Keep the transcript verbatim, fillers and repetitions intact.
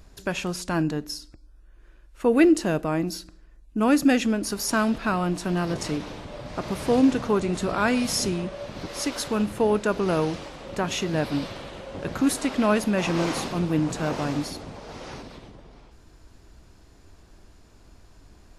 special standards. For wind turbines, noise measurements of sound power and tonality are performed according to I E C six one four zero zero dash eleven, acoustic noise measurements on wind turbines.